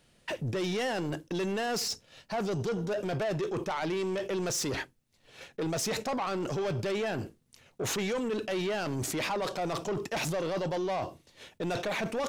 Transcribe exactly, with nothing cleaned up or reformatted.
ديان للناس، هذا ضد مبادئ وتعليم المسيح. المسيح طبعا هو الديان، وفي يوم من الأيام في حلقة أنا قلت احذر غضب الله، إنك راح توقع